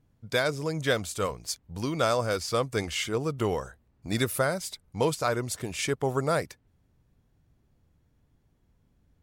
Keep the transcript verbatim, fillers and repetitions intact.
Dazzling gemstones. Blue Nile has something she'll adore. Need it fast? Most items can ship overnight.